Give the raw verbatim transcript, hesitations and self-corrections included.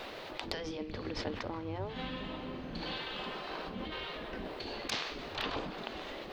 Deuxième double salto arrière.